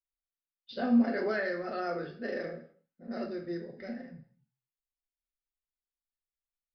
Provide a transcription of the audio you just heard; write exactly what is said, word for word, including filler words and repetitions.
Some went away while I was there, and other people came.